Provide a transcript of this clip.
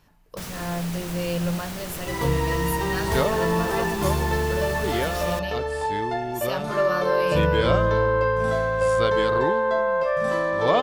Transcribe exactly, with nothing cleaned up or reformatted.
O sea, desde lo más necesario como medicinas hasta los más básicos como productos de higiene, se han probado en